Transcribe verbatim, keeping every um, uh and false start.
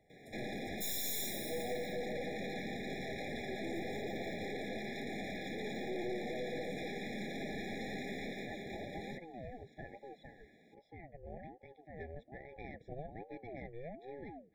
Absolutely.